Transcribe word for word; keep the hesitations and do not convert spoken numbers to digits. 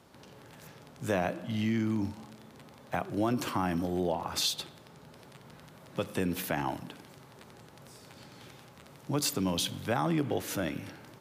that you at one time lost, but then found? What's the most valuable thing